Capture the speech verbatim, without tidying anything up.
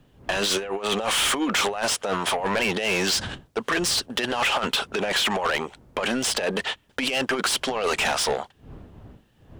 As there was enough food to last them for many days, the prince did not hunt the next morning, but instead began to explore the castle.